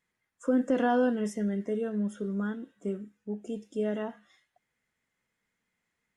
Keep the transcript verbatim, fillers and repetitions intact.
Fue enterrado en el cementerio musulmán de Bukit Kiara.